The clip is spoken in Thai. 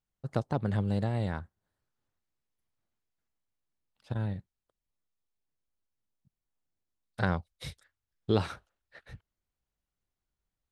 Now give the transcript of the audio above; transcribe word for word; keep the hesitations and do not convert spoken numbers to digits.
แล้วตับมันทำอะไรได้อ่ะใช่อ้าวเหรอ